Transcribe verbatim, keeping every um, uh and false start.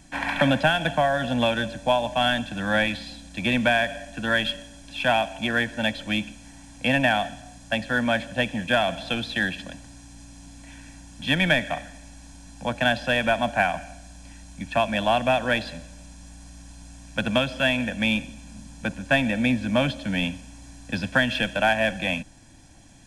From the time the car is unloaded to qualifying to the race, to getting back to the race shop to get ready for the next week, in and out, thanks very much for taking your job so seriously. Jimmy Maycock, what can I say about my pal? You've taught me a lot about racing, but the most thing that mean, but the thing that means the most to me is the friendship that I have gained.